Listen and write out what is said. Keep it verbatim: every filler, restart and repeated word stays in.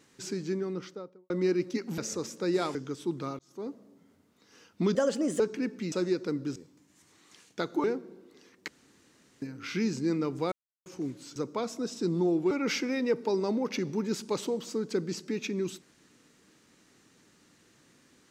Соединенных Штатов Америки в состоявшее государство, мы должны закрепить Советом Безопасности такое жизненно важное функции безопасности. Новое расширение полномочий будет способствовать обеспечению